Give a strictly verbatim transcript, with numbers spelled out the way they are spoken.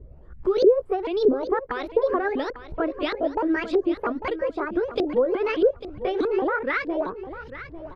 Courier सेवेनी माझा parcel हरवलं पण त्याबद्दल माझ्याशी संपर्क साधून ते बोलले नाही तेव्हा मला राग आला.